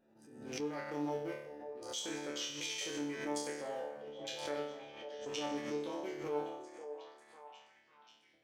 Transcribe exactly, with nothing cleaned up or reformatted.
Dyżur atomowy czterysta trzydzieści siedem jednostek pożarnych gotowych do